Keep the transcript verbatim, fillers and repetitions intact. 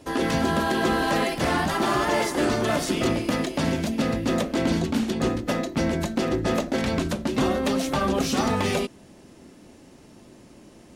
Ay, carnavales del Brasil.